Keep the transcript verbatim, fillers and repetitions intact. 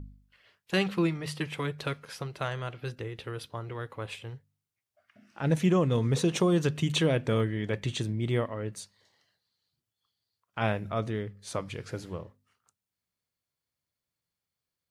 Thankfully, Mister Choi took some time out of his day to respond to our question. And if you don't know, Mister Choi is a teacher at Daegu that teaches media arts and other subjects as well.